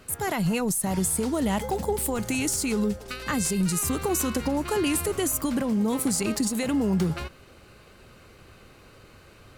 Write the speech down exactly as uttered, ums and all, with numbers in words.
para realçar o seu olhar com conforto e estilo. Agende sua consulta com o oculista e descubra um novo jeito de ver o mundo.